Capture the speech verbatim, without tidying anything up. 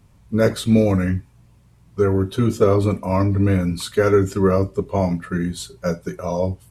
Next morning, there were two thousand armed men scattered throughout the palm trees at the Al